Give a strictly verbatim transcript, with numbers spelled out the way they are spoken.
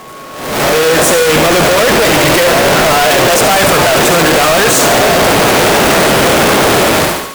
It's a motherboard that you can get uh, at Best Buy for about two hundred dollars.